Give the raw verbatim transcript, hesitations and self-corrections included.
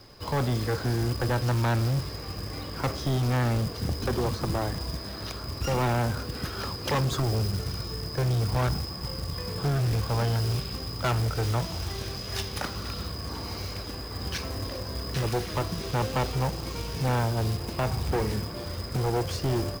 ข้อดีก็คือประหยัดน้ำมันขับขี่ง่ายสะดวกสบายแต่ว่าความสูงตัวนี้ฮอดพื้นนี่เขาว่ายังต่ำเกินเนาะระบบปัดน้ำปัดเนาะงานปัดฝนระบบซี